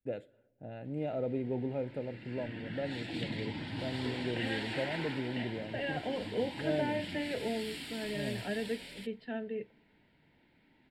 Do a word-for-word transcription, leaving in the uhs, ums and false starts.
der. Ee, niye arabayı Google haritalar kullanmıyor? Ben niye kullanıyorum? Ben niye görüyorum? Tamam da değildir yani. Ya, o, o kadar yani. Şey olmuş var yani. Evet. Arada geçen bir